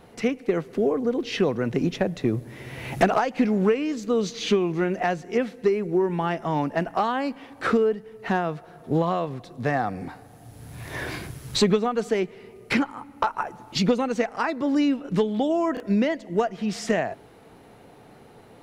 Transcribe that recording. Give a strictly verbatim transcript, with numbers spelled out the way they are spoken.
take their four little children, they each had two, and I could raise those children as if they were my own, and I could have loved them. So he goes on to say, Can I, I, she goes on to say, I believe the Lord meant what he said.